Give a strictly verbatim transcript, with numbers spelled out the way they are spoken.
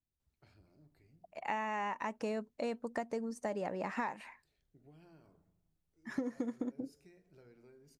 Ajá, ok. ¿A, a qué época te gustaría viajar? Wow. La verdad es que, la verdad es